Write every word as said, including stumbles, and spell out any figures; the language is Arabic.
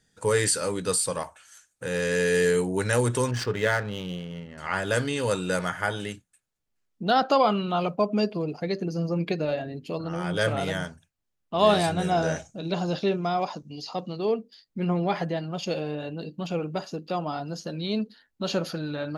كويس قوي ده الصراحة. آه، وناوي تنشر يعني عالمي ولا محلي؟ لا طبعا على باب ميت والحاجات اللي زي نظام كده، يعني ان شاء الله ناوي ننشر عالمي عالمي. يعني. اه بإذن يعني انا الله. اللي احنا داخلين معاه واحد من اصحابنا دول، منهم واحد يعني نشر، اه، اتنشر البحث بتاعه مع ناس تانيين، نشر في